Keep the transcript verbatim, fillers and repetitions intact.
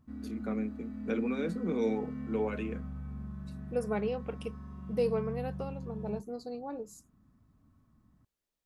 específicamente? ¿De alguno de esos o lo varía? Los varío porque de igual manera todos los mandalas no son iguales.